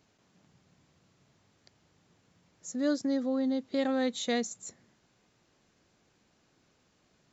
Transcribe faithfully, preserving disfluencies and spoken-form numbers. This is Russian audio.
звездные войны первая часть